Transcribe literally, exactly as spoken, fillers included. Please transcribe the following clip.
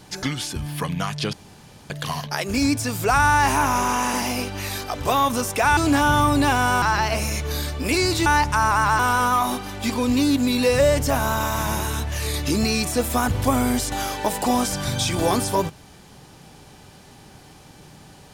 Exclusive from not just dot com. I need to fly high above the sky now, now. I need you now. You gon' need me later. He needs a fat purse, of course. She wants for